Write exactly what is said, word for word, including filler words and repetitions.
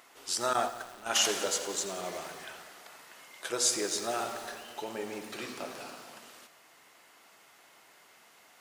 Znak našega spoznavanja. Krst je znak kome mi pripadamo.